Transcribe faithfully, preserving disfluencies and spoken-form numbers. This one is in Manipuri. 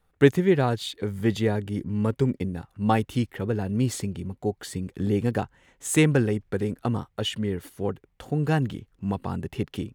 ꯄ꯭ꯔꯤꯊꯤꯚꯤꯔꯥꯖ ꯕꯤꯖꯌꯒꯤ ꯃꯇꯨꯡ ꯏꯟꯅ ꯃꯥꯏꯊꯤꯈ꯭ꯔꯕ ꯂꯥꯟꯃꯤꯁꯤꯡꯒꯤ ꯃꯀꯣꯛꯁꯤꯡ ꯂꯦꯡꯉꯒ ꯁꯦꯝꯕ ꯂꯩ ꯄꯔꯦꯡ ꯑꯃ ꯑꯖꯃꯦꯔ ꯐꯣꯔꯠ ꯊꯣꯡꯒꯥꯟꯒꯤ ꯃꯄꯥꯟꯗ ꯊꯦꯠꯈꯤ꯫